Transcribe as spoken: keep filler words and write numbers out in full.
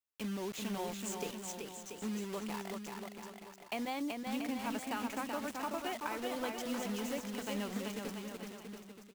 emotional state when you look at it. And then, and then you can have a soundtrack over top of it. I really like to use music because I know music is